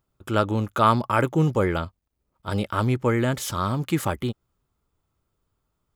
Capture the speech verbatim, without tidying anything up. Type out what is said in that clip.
ताका लागून काम आडकून पडलां आनी आमी पडल्यांत सामकीं फाटीं.